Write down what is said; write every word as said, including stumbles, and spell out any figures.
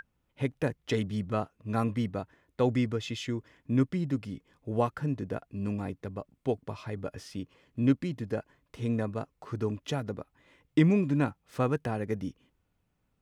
ꯍꯦꯛꯇ ꯆꯩꯕꯤꯕ ꯉꯥꯡꯕꯤꯕ ꯇꯧꯕꯤꯕꯁꯤꯁꯨ ꯅꯨꯄꯤꯗꯨꯒꯤ ꯋꯥꯈꯟꯗꯨꯗ ꯅꯨꯡꯉꯥꯏꯇꯕ ꯄꯣꯛꯄ ꯍꯥꯏꯕ ꯑꯁꯤ ꯅꯨꯄꯤꯗꯨꯗ ꯊꯦꯡꯅꯕ ꯈꯨꯗꯣꯡꯆꯥꯗꯕ ꯏꯃꯨꯡꯗꯨꯅ ꯐꯕ ꯇꯥꯔꯒꯗꯤ